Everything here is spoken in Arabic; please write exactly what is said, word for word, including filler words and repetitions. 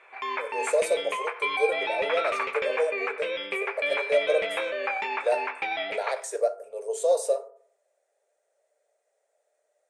الرصاصة المفروض تتضرب الأول عشان تبقى موجودة في المكان اللي هي اتضربت فيه. لا، العكس بقى، إن الرصاصة